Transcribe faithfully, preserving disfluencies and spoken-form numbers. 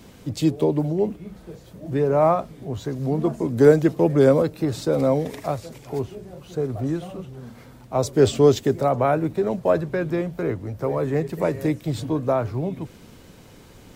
E de todo mundo verá o segundo grande problema, que serão as, os serviços, as pessoas que trabalham e que não podem perder o emprego. Então a gente vai ter que estudar junto